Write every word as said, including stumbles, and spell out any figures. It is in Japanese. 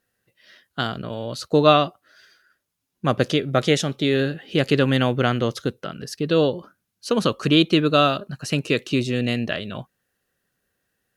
あの、そこが、まあバケ、バケーションっていう日焼け止めのブランドを作ったんですけど、そもそもクリエイティブがなんかせんきゅうひゃくきゅうじゅうねんだいの